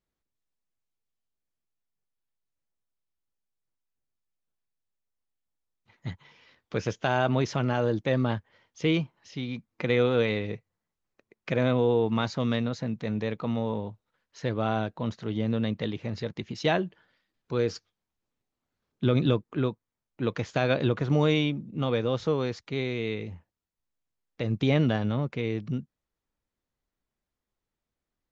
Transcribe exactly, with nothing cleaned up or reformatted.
Pues está muy sonado el tema. Sí, sí, creo, eh, creo más o menos entender cómo se va construyendo una inteligencia artificial. Pues lo, lo, lo, lo que está, lo que es muy novedoso es que te entienda, ¿no? Que